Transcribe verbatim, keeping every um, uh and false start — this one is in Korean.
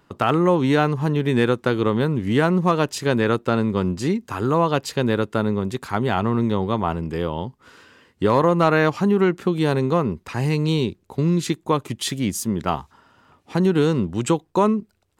달러 위안 환율이 내렸다 그러면 위안화 가치가 내렸다는 건지 달러화 가치가 내렸다는 건지 감이 안 오는 경우가 많은데요. 여러 나라의 환율을 표기하는 건 다행히 공식과 규칙이 있습니다. 환율은 무조건